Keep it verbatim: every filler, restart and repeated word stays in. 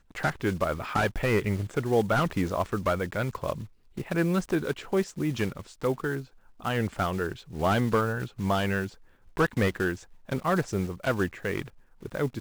Attracted by the high pay and considerable bounties offered by the Gun Club, he had enlisted a choice legion of stokers, iron founders, lime burners, miners, brickmakers, and artisans of every trade, without